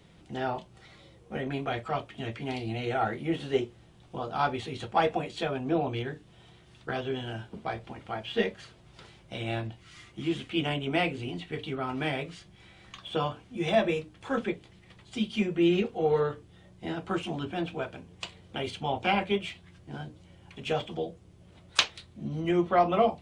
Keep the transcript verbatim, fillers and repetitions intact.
Now, what I mean by a cross between a P ninety and A R, it uses a, well, obviously it's a five point seven millimeter rather than a five point five six, and it uses P ninety magazines, fifty round mags, so you have a perfect C Q B or you know, personal defense weapon. Nice small package, you know, adjustable, no problem at all.